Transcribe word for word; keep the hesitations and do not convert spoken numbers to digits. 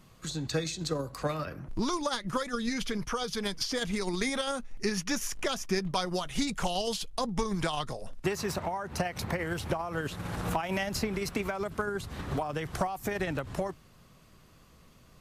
Representations are a crime. L U L A C Greater Houston President Sergio Lira is disgusted by what he calls a boondoggle. This is our taxpayers' dollars financing these developers while they profit in the poor